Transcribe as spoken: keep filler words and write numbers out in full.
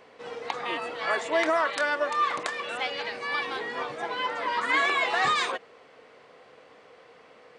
All right, swing hard, Trevor.